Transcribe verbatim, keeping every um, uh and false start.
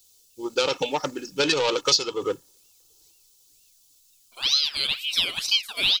وده رقم واحد بالنسبه لي، هو لا كاسا دي بابيل.